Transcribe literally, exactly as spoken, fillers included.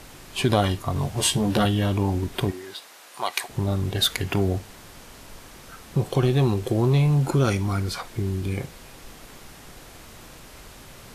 主題歌の星のダイアローグという、まあ、曲なんですけど、もうこれでもごねんぐらい前の作品で、